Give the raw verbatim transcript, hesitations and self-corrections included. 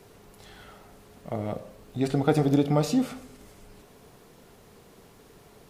Если мы хотим выделить массив,